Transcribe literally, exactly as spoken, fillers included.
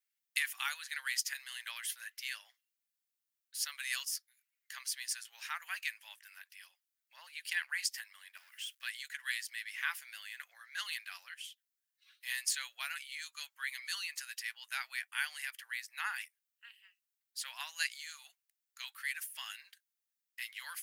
if I was going to raise ten million dollars for that deal, somebody else comes to me and says, well, how do I get involved in that deal? Well, you can't raise ten million dollars, but you could raise maybe half a million or a million dollars. And so why don't you go bring a million to the table? That way I only have to raise nine. Mm-hmm. So I'll let you go create a fund, and your